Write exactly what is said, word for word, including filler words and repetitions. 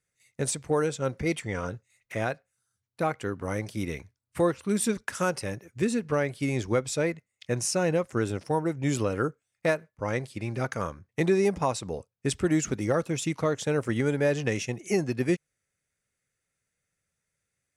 and support us on Patreon at Doctor Brian Keating. For exclusive content, visit Brian Keating's website and sign up for his informative newsletter at brian keating dot com. Into the Impossible is produced with the Arthur C. Clarke Center for Human Imagination in the Division